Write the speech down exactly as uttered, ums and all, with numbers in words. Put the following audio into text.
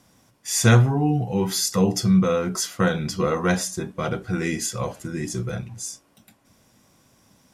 Several of Stoltenberg's friends were arrested by the police after these events.